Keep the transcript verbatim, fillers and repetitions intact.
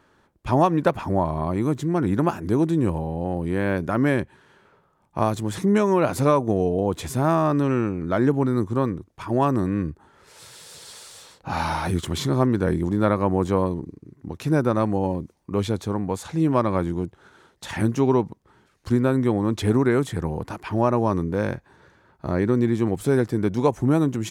방화입니다, 방화. 이거 정말 이러면 안 되거든요. 예, 남의 아, 정말 생명을 앗아가고 재산을 날려보내는 그런 방화는 아, 이거 정말 심각합니다. 이게 우리나라가 뭐 저 뭐 캐나다나 뭐 러시아처럼 뭐 살림이 많아가지고 자연적으로 불이 나는 경우는 제로래요, 제로. 다 방화라고 하는데 아, 이런 일이 좀 없어야 될 텐데 누가 보면은 좀